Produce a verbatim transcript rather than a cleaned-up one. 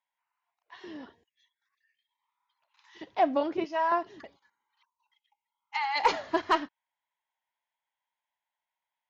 É bom que já